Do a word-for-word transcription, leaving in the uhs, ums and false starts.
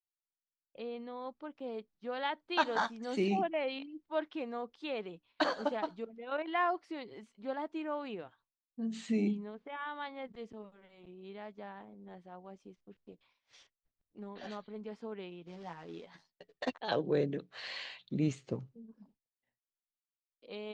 Eh, no, porque yo la tiro, si no Sí. sobrevive es porque no quiere. O sea, yo le doy la opción, es- yo la tiro viva. Si Sí. no se da mañas de sobrevivir allá en las aguas, sí es porque no, no aprendió a sobrevivir en la vida. Ah, bueno, listo.